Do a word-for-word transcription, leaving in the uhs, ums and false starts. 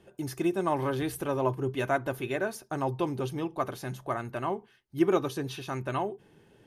Inscrit en el Registre de la Propietat de Figueres en el tom dos mil quatre-cents quaranta-nou, llibre dos-cents seixanta-nou,